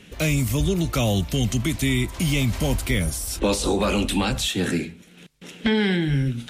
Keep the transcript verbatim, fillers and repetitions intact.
em valor local ponto pt e em podcast. Posso roubar um tomate, Sherry? Hum,